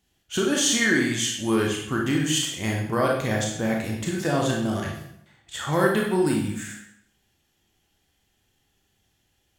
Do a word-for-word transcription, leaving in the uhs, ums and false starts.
So this series was produced and broadcast back in two thousand nine. It's hard to believe